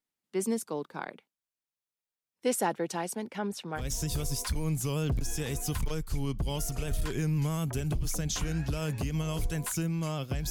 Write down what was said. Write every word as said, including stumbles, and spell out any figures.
Business Gold Card. This advertisement comes from our... Weiß nicht, was ich tun soll, bist ja echt so voll cool. Bronze bleibt für immer, denn du bist ein Schwindler. Geh mal auf dein Zimmer, reimst